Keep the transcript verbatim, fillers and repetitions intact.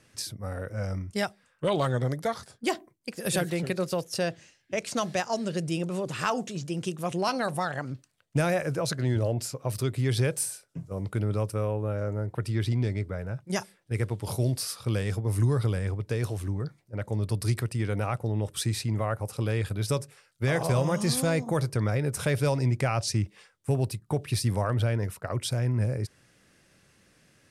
Maar, um... ja. Wel langer dan ik dacht. Ja, ik zou denken dat dat... Uh, ik snap bij andere dingen. Bijvoorbeeld hout is denk ik wat langer warm. Nou ja, als ik nu een handafdruk hier zet... dan kunnen we dat wel uh, een kwartier zien, denk ik bijna. Ja. En ik heb op een grond gelegen, op een vloer gelegen, op een tegelvloer. En daar konden we tot drie kwartier daarna konden we nog precies zien waar ik had gelegen. Dus dat werkt oh. wel, maar het is vrij korte termijn. Het geeft wel een indicatie. Bijvoorbeeld die kopjes die warm zijn en koud zijn. Hè.